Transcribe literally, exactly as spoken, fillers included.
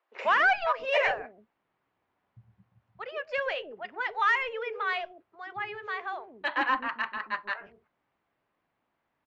Why are you here? What are you doing? What, what, why are you in my, why, why are you in my home?